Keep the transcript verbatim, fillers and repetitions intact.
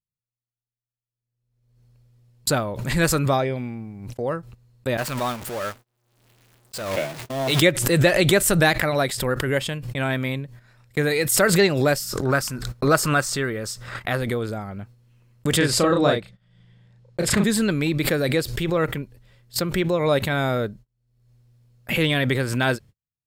So that's on volume four. Yeah, that's on volume four. So okay. uh, it gets it, it gets to that kind of like story progression. You know what I mean? Because it starts getting less less less and less serious as it goes on, which is sort of like it's confusing to me because I guess people are con- some people are like kind of hating on it because it's not as